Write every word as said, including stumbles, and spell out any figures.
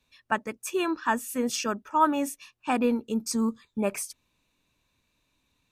but the team has since showed promise heading into next